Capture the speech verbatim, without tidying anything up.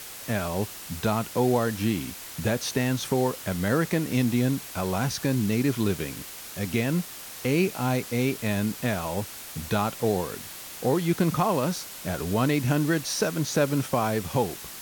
L dot org. That stands for American Indian Alaska Native Living. Again, A I A N L dot org. Or you can call us at one eight hundred, seven seven five, HOPE.